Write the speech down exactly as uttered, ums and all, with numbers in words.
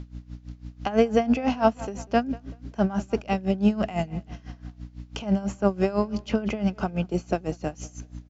Alexandria Health System, Temasek Avenue, and Canossaville Children and Community Services.